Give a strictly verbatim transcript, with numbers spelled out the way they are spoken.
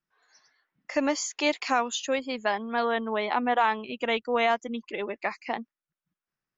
Cymysgir caws trwy hufen, melynwy a meringue i greu gwead unigryw i'r gacen.